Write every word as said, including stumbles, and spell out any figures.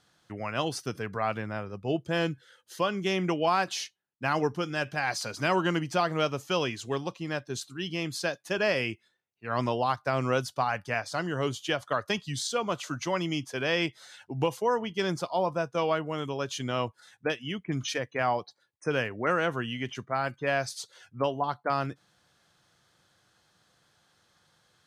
Everyone else that they brought in out of the bullpen. Fun game to watch. Now we're putting that past us. Now we're going to be talking about the Phillies. We're looking at this three-game set today here on the Lockdown Reds podcast. I'm your host, Jeff Carr. Thank you so much for joining me today. Before we get into all of that, though, I wanted to let you know that you can check out today, wherever you get your podcasts, the Locked On